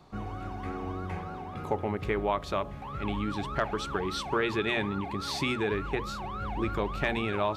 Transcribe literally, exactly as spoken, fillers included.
Corporal McKay walks up and he uses pepper spray, sprays it in, and you can see that it hits Liko Kenny, and it also